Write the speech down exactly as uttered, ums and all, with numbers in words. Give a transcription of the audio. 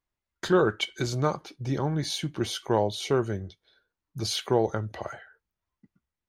Kl'rt is not the only Super-Skrull serving the Skrull Empire.